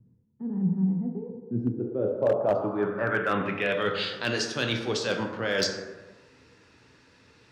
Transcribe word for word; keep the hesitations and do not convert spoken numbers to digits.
And I'm Hannah Heather. This is the first podcast that we have ever done together, and it's twenty-four seven prayers.